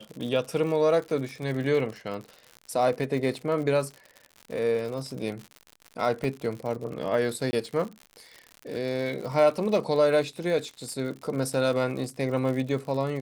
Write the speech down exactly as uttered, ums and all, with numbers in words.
Bir yatırım olarak da düşünebiliyorum şu an. Mesela iPad'e geçmem biraz e, nasıl diyeyim? iPad diyorum pardon. iOS'a geçmem. E, hayatımı da kolaylaştırıyor açıkçası. Mesela ben Instagram'a video falan